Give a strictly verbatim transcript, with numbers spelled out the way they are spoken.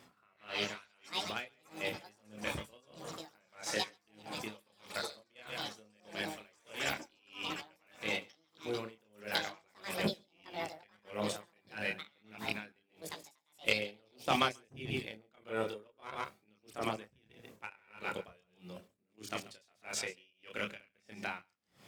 Más decidir en un campeonato de Europa, nos gusta más decidir para ganar la Copa del Mundo. Nos gusta mucho esa frase y yo creo que representa